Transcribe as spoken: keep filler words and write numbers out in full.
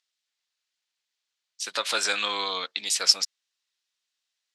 Você tá fazendo iniciação